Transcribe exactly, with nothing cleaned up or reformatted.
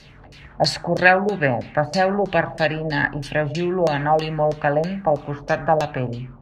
Escorreu-lo bé, passeu-lo per farina i fregiu-lo en oli molt calent pel costat de la pell.